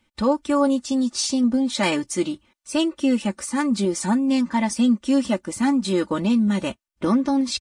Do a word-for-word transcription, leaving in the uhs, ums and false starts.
東京日日新聞社へ移り、せんきゅうひゃくさんじゅうさんねんからせんきゅうひゃくさんじゅうごねんまでロンドン市